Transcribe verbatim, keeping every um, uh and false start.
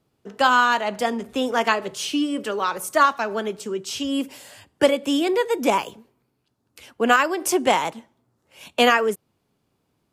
God, I've done the thing, like I've achieved a lot of stuff I wanted to achieve. But at the end of the day, when I went to bed and I was